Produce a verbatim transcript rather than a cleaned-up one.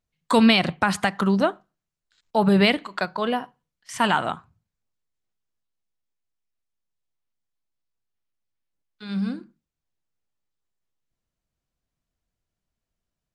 ¿Comer pasta cruda o beber Coca-Cola salada? Ujú.